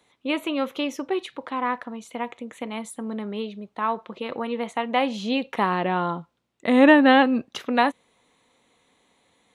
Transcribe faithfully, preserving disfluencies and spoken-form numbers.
E assim, eu fiquei super tipo, caraca, mas será que tem que ser nessa semana mesmo e tal? Porque o aniversário da Gi, cara, era na, tipo, na